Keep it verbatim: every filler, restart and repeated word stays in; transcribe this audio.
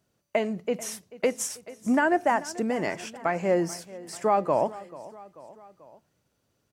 And it's, it's, none of that's diminished by his struggle.